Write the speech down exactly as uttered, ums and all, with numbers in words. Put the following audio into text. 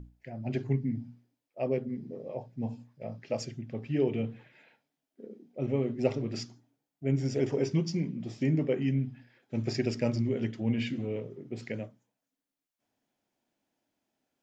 ja, manche Kunden arbeiten auch noch ja, klassisch mit Papier oder, also wie gesagt, aber das, wenn Sie das L V S nutzen, und das sehen wir bei Ihnen, dann passiert das Ganze nur elektronisch über, über Scanner.